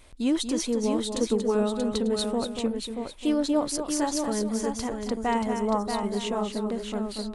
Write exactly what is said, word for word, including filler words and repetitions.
Used as he was to the world and to misfortune, he was not successful in his attempt to bear his loss with a show of indifference.